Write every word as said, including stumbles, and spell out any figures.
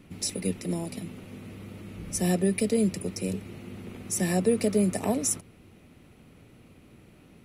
slog ut i magen. Så här brukade det inte gå till. Så här brukade det inte alls.